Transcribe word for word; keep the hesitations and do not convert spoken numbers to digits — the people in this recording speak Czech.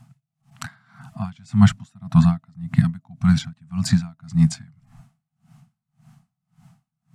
A že se máš postarat o zákazníky, aby koupili třeba ti velcí zákazníci.